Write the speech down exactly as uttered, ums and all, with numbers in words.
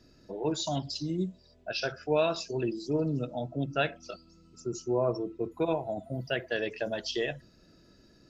ressenti à chaque fois sur les zones en contact, que ce soit votre corps en contact avec la matière,